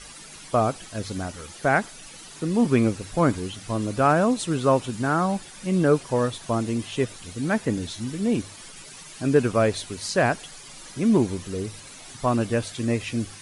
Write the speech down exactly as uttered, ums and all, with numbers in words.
But, as a matter of fact, the moving of the pointers upon the dials resulted now in no corresponding shift of the mechanism beneath, and the device was set, immovably, upon a destination